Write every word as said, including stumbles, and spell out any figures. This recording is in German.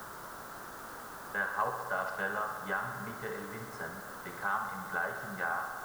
Der Hauptdarsteller Jan Michael Vincent bekam im gleichen Jahr